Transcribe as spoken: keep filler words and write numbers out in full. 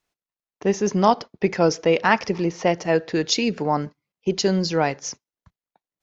This is not because they actively set out to achieve one, Hitchens writes.